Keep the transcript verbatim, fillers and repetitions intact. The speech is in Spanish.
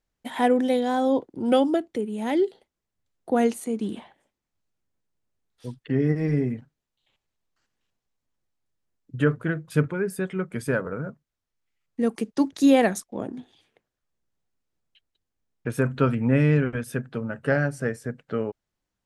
Dejar un legado no material, ¿cuál sería? Ok. Yo creo que se puede ser lo que sea, ¿verdad? Lo que tú quieras, Juan. Excepto dinero, excepto una casa, excepto